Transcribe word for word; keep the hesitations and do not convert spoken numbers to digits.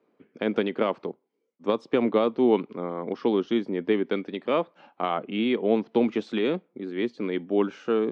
Энтони Крафту. В двадцать первом году э, ушел из жизни Дэвид Энтони Крафт, а, и он в том числе известен наибольше